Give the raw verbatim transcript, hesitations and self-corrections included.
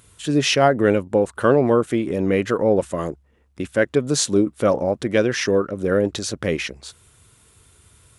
To the chagrin of both Colonel Murphy and Major Oliphant, the effect of the salute fell altogether short of their anticipations.